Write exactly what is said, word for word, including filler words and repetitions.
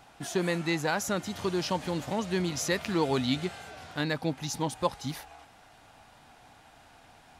Semaine des As, un titre de champion de France deux mille sept, l'Euroleague, un accomplissement sportif